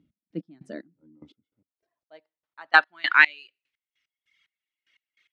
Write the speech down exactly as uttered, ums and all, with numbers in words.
the cancer. Like at that point, I